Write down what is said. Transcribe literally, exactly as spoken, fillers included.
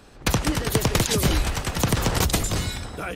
Wieder der Verschwörung.